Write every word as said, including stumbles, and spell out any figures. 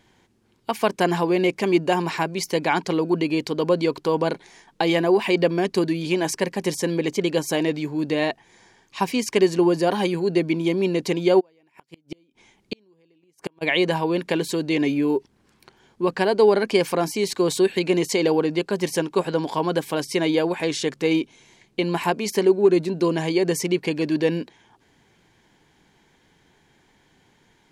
afartan haweeney ka mid ah maxaabiista gacanta lagu dhigay toddobadii Oktoobar ayaana waxay dhammaantoodu yihiin askar ka tirsan militariga Saynad Yuhuuda. xafiiska ra'iisul wasaaraha Yuhuuda Benjamin Netanyahu ayaana xaqiijiyay inuu helay liiska magacyada haweenka la soo deenayo. wakaalada wararka ee Faransiiska oo soo xiganaysa ila wareedyo ka tirsan kooxda muqaawamada Falastiin ayaa waxay sheegtay in maxaabiista lagu wareejin doono hay'adda saliibka gaduudan